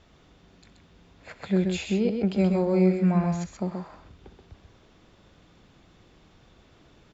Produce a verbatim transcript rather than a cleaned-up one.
включи герои в масках